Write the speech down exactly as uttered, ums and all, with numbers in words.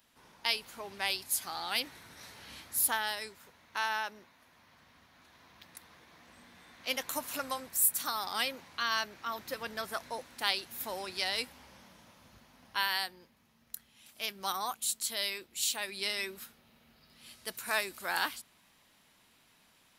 April, May time. So um, in a couple of months time um, I'll do another update for you um, in March to show you the progress.